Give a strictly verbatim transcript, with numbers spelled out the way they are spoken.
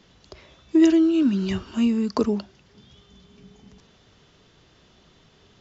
верни меня в мою игру